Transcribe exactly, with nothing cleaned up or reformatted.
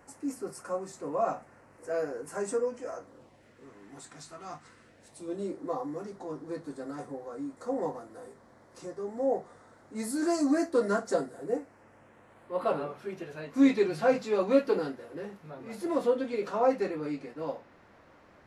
ピスト使う人は最初のうちはもしかしたら普通に、まあ、あんまりこうウェットじゃない方がいいかもわかんないけども、いずれウェットになっちゃうんだよね。わかる？吹いてる最中吹いてる最中はウェットなんだよね。まあまあ、いつもその時に乾いてればいいけど。